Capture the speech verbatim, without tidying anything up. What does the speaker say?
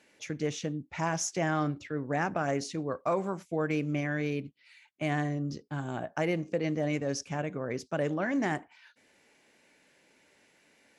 tradition passed down through rabbis who were over forty, married, and uh, I didn't fit into any of those categories. But I learned that